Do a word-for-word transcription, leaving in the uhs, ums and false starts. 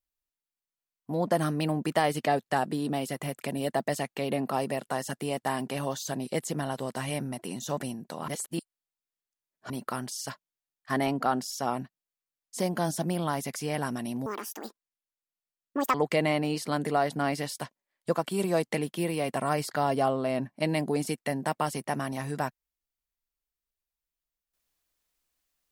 Muutenhan minun pitäisi käyttää viimeiset hetkeni etäpesäkkeiden kaivertaessa tietään kehossani etsimällä tuota hemmetin sovintoa. Häni kanssa, hänen kanssaan, sen kanssa millaiseksi elämäni muodostui. Muistan lukeneeni islantilaisnaisesta, joka kirjoitteli kirjeitä raiskaajalleen ennen kuin sitten tapasi tämän ja hyvä.